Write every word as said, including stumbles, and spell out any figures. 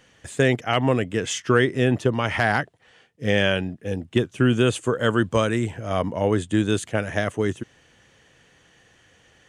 I think I'm going to get straight into my hack and and get through this for everybody. Um, always do this kind of halfway through.